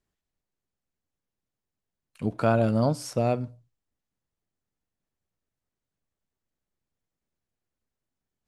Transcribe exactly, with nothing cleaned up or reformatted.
O cara não sabe.